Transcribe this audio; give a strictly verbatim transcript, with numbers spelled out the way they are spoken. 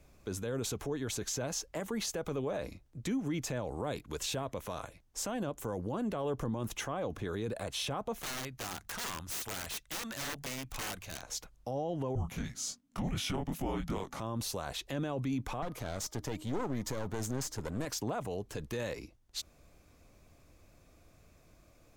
is there to support your success every step of the way. Do retail right with Shopify. Sign up for a one dollar per month trial period at shopify.com slash MLB podcast. All lowercase. Go to shopify.com slash MLB podcast to take your retail business to the next level today.